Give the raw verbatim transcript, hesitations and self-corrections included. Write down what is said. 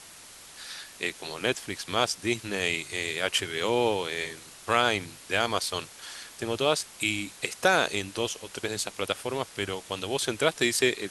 eh, como Netflix, más Disney, eh, H B O, eh, Prime de Amazon. Tengo todas y está en dos o tres de esas plataformas, pero cuando vos entraste dice